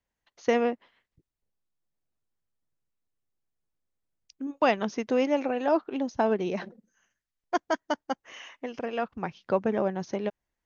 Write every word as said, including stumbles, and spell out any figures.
Se ve- bueno, si tuviera el reloj, lo sabría. El reloj mágico, pero bueno, se lo